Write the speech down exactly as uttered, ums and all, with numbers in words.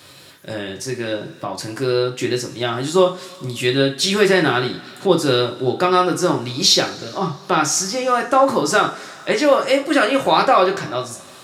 呃，这个宝成哥觉得怎么样？还是说你觉得机会在哪里？或者我刚刚的这种理想的哦，把时间用在刀口上，哎就哎不小心滑到就砍到